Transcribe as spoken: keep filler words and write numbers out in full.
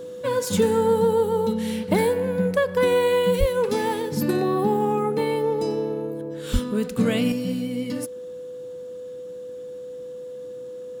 As you in the clearest morning with grace.